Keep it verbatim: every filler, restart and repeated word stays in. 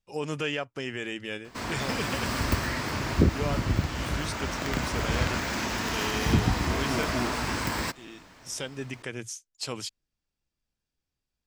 Onu da yapmayı vereyim yani. Yo abi yüzde yüz katılıyorum sana yani. Ee, o yüzden e, sen de dikkat et, çalış.